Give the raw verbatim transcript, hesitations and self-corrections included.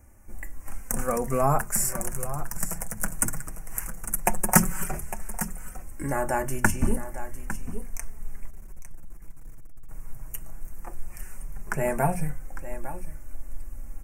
Roblox. Roblox. Nada G G. Nada G G. Play in browser. Play in browser.